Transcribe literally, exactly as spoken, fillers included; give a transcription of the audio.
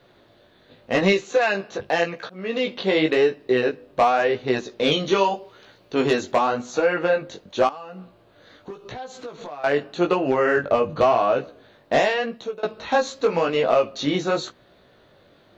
And he sent and communicated it by his angel to his bondservant John, who testified to the word of God and to the testimony of Jesus.